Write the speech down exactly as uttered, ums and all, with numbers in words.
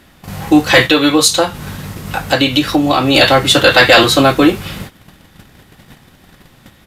সু খাদ্য ব্যৱস্থা আদি দিশসমূহ আমি এটাৰ পিছত এটাকে আলোচনা কৰিম।